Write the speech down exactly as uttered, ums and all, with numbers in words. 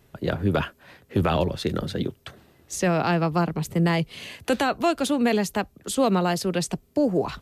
ja hyvä, hyvä olo, siinä on se juttu. Se on aivan varmasti näin. Tota, voiko sun mielestä suomalaisuudesta puhua?